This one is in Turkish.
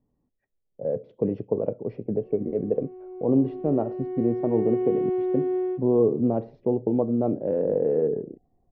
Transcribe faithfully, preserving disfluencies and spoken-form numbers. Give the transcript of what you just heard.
Eee, psikolojik olarak o şekilde söyleyebilirim. Onun dışında narsist bir insan olduğunu söylemiştin. Bu narsist olup olmadığından, eee